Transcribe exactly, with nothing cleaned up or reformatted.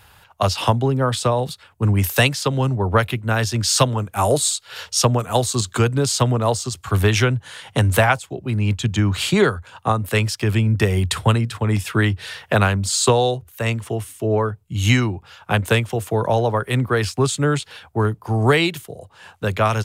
us humbling ourselves. When we thank someone, we're recognizing someone else, someone else's goodness, someone else's provision. And that's what we need to do here on Thanksgiving Day twenty twenty-three. And I'm so thankful for you. I'm thankful for all of our In Grace listeners. We're grateful that God has